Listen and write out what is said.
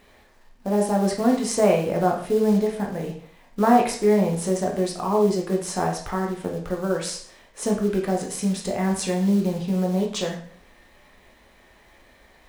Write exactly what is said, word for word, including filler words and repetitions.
But as I was going to say about feeling differently, my experience is that there's always a good-sized party for the perverse, simply because it seems to answer a need in human nature.